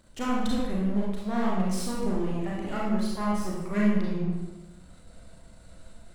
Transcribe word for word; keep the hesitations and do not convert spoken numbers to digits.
John took it and looked long and soberly at the unresponsive Grinding.